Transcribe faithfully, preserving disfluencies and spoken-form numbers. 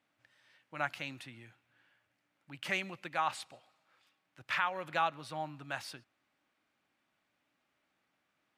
when I came to you. We came with the gospel. The power of God was on the message.